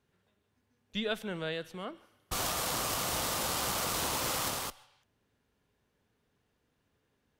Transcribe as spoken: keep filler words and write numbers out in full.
Die öffnen wir jetzt mal.